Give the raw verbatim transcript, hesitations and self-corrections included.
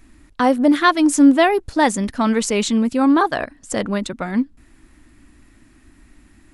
"I've been having some very pleasant conversation with your mother," said Winterbourne.